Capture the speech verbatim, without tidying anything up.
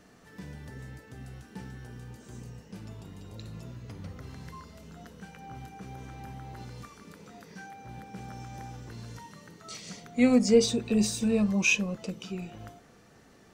И вот здесь рисуем уши вот такие.